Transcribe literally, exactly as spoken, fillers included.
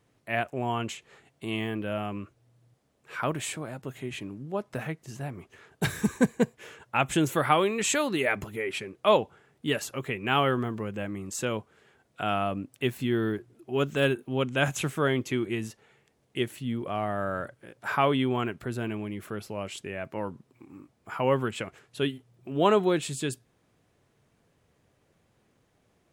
at launch, and um, how to show application. What the heck does that mean? Options for how to show the application. Oh, yes. Okay, now I remember what that means. So um, if you're what that what that's referring to is if you are how you want it presented when you first launch the app, or however it's shown. So one of which is just